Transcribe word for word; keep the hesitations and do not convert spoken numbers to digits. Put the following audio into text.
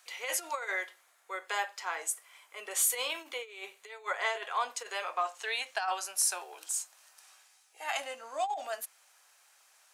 his word were baptized, and the same day there were added unto them about three thousand souls. Yeah, and in Romans